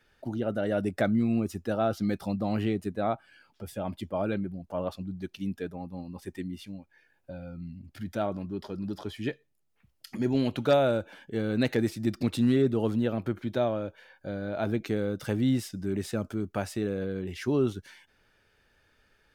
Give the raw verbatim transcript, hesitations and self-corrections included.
courir derrière des camions, et cetera, se mettre en danger, et cetera. On peut faire un petit parallèle, mais bon, on parlera sans doute de Clint dans, dans, dans cette émission euh, plus tard dans d'autres, dans d'autres sujets. Mais bon, en tout cas, euh, Nike a décidé de continuer, de revenir un peu plus tard euh, avec euh, Travis, de laisser un peu passer euh, les choses.